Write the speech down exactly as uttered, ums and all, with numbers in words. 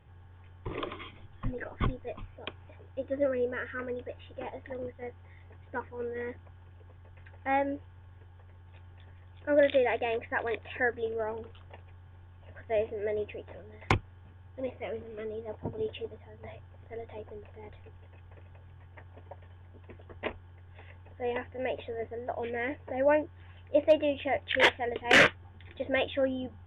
only got a few bits, but it doesn't really matter how many bits you get as long as there's stuff on there. Um, I'm going to do that again because that went terribly wrong. Because there isn't many treats on there. And if there isn't many, they'll probably chew the sellotape instead. So you have to make sure there's a lot on there. They won't, if they do chew the sellotape, just make sure you